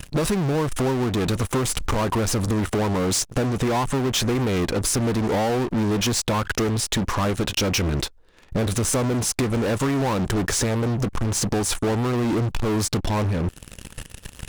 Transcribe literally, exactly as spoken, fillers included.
Nothing more forwarded the first progress of the Reformers than the offer which they made of submitting all religious doctrines to private judgment, and the summons given every one to examine the principles formerly imposed upon him.